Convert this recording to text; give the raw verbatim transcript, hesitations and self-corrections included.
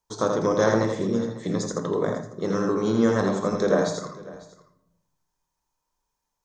State moderne fin- finestrature in alluminio nella fronte destra.